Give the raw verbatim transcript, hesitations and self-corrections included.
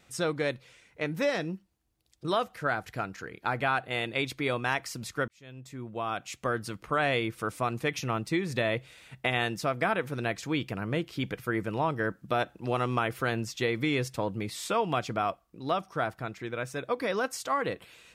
So good. And then Lovecraft Country. I got an H B O Max subscription to watch Birds of Prey for Fun Fiction on Tuesday, and so I've got it for the next week, and I may keep it for even longer, but one of my friends, J V, has told me so much about Lovecraft Country that I said, okay, let's start it.